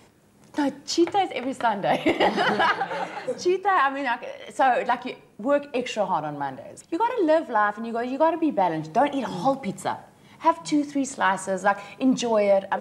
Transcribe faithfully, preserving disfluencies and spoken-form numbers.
No, cheat day is every Sunday. Cheat day, I mean, like, so like you work extra hard on Mondays. You got to live life, and you got you got to be balanced. Don't eat a whole pizza. Have two, three slices. Like, enjoy it.